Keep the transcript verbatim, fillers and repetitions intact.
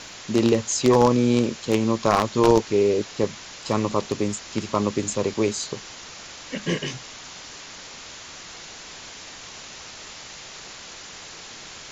delle azioni che hai notato che ti, ti hanno fatto pens- che ti fanno pensare questo?